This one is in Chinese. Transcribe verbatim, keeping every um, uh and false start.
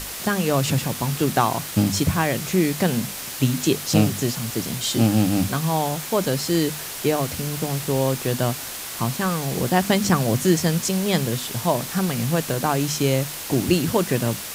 这样也有小小帮助到其他人去更理解心理咨商这件事。嗯嗯嗯。然后或者是也有听众说，觉得好像我在分享我自身经验的时候，他们也会得到一些鼓励，或觉得